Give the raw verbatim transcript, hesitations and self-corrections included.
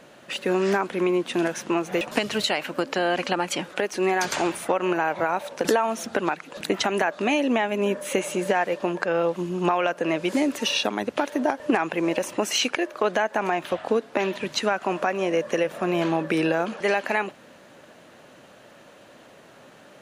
Știu, n-am primit niciun răspuns. Deci, pentru ce ai făcut uh, reclamație? Prețul nu era conform la raft la un supermarket. Deci am dat mail, mi-a venit sesizare cum că m-au luat în evidență și așa mai departe, dar n-am primit răspuns. Și cred că odată am mai făcut pentru ceva companie de telefonie mobilă, de la care am